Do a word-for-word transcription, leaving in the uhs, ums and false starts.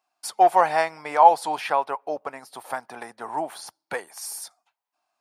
This overhang may also shelter openings to ventilate the roof space.